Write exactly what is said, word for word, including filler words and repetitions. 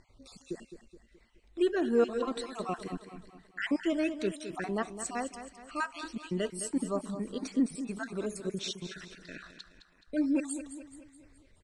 Liebe Hörer und Hörerinnen, angeregt durch die Weihnachtszeit habe ich in den letzten Wochen intensiver über das Wünschen nachgedacht. Und mir